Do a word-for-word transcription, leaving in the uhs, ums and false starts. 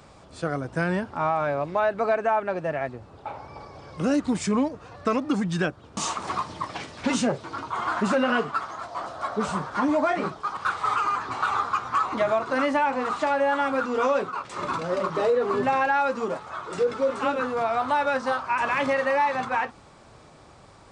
شغلة ثانية؟ آه والله البقر ده بنقدر عليه. رأيكم شنو؟ تنظفوا الجداد. ايش ايش اللي غادي؟ ايش؟ عم يقولي جبرتني ساكت الشغله انا بدوره هوي. لا لا بدوره. بدوره والله بس العشر دقائق اللي بعد